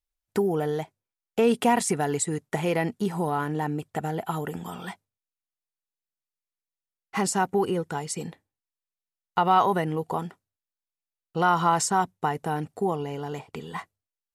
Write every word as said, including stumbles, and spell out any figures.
tuulelle, ei kärsivällisyyttä heidän ihoaan lämmittävälle auringolle. Hän saapuu iltaisin, avaa oven lukon, laahaa saappaitaan kuolleilla lehdillä.